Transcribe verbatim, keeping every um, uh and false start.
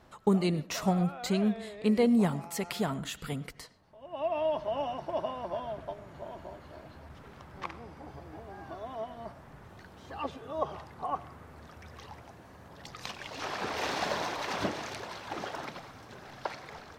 und in Chongqing in den Yangtze-Kiang springt.